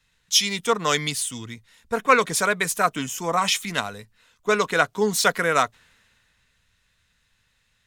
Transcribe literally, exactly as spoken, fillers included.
Cini tornò in Missouri per quello che sarebbe stato il suo rush finale, quello che la consacrerà